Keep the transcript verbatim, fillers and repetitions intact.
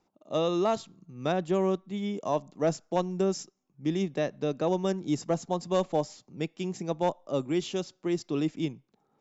A large majority of respondents believe that the government is responsible for making Singapore a gracious place to live in.